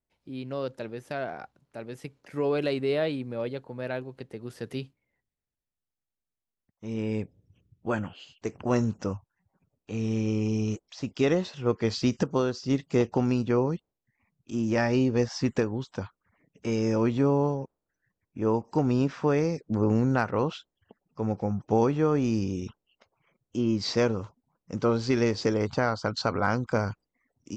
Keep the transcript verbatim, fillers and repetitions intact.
y no, tal vez, a- tal vez se robe la idea y me vaya a comer algo que te guste a ti. Eh, bueno, te cuento. Eh, si quieres, lo que sí te puedo decir que comí yo hoy y ahí ves si te gusta. Eh, hoy yo, yo comí fue un arroz como con pollo y, y cerdo. Entonces si le, se le echa salsa blanca